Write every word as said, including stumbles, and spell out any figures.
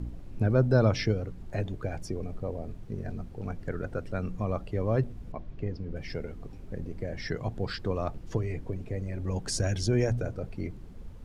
Ne vedd el, a sör edukációnak, ha van ilyen, akkor megkerülhetetlen alakja vagy. A kézműves sörök egyik első apostola, folyékony kenyér blog szerzője, tehát aki